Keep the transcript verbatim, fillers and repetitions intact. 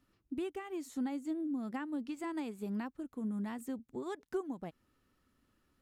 बे गारि सुनायजों मोगा-मोगि जानाय जेंनाफोरखौ नुना जोबोद गोमोबाय।